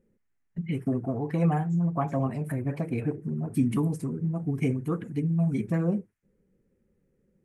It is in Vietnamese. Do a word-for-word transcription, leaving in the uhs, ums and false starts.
Thì cũng cũng ok mà, nhưng mà quan trọng là em phải vạch ra kế hoạch nó chỉnh chu một chút, nó cụ thể một chút để nó dễ chơi.